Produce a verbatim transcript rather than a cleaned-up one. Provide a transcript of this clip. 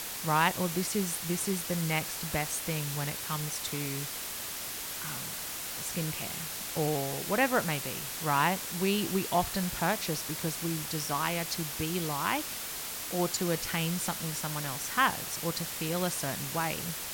right? Or this is this is the next best thing when it comes to um, skincare or whatever it may be, right? We we often purchase because we desire to be like or to attain something someone else has or to feel a certain way.